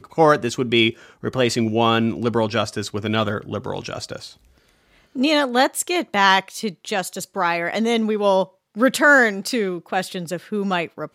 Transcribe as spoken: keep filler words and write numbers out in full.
court, this would be replacing one liberal justice with another liberal justice. Nina, let's get back to Justice Breyer, and then we will return to questions of who might replace